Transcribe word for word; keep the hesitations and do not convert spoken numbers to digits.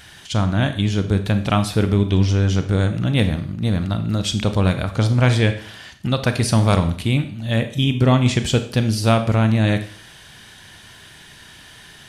i żeby ten transfer był duży, żeby, no nie wiem, nie wiem na, na czym to polega. W każdym razie, no takie są warunki i broni się przed tym zabrania.